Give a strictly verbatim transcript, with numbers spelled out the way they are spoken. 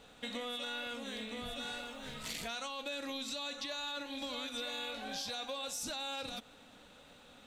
خراب روزا گرم بودن، شبا سرد